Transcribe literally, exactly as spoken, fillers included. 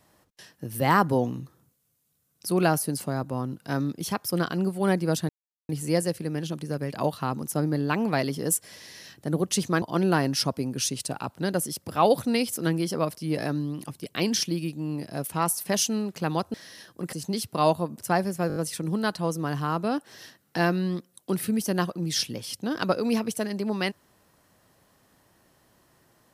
Werbung. So, Lars Töns Feuerborn. Ähm, ich habe so eine Angewohnheit, die wahrscheinlich sehr, sehr viele Menschen auf dieser Welt auch haben. Und zwar, wenn mir langweilig ist, dann rutsche ich meine Online-Shopping-Geschichte ab. Ne? Dass ich brauche nichts und dann gehe ich aber auf die, ähm, auf die einschlägigen äh, Fast-Fashion-Klamotten und was ich nicht brauche, zweifelsweise, was ich schon hunderttausend Mal habe ähm, und fühle mich danach irgendwie schlecht. Ne? Aber irgendwie habe ich dann in dem Moment